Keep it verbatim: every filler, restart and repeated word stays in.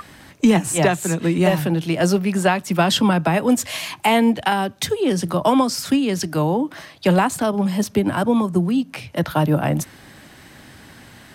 Yes, yes, definitely. Yeah. Definitely. Also wie gesagt, sie war schon mal bei uns. And uh, two years ago, almost three years ago, your last album has been Album of the Week at Radio eins.